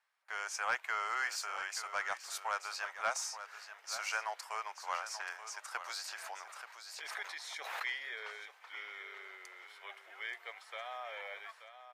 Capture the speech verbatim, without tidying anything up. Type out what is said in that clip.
Euh, c'est vrai qu'eux, ils se, ils se bagarrent tous pour la deuxième place, ils se gênent entre eux, donc voilà, c'est, c'est très positif pour nous. Est-ce que tu es surpris euh, de se retrouver comme ça euh, à l'état ?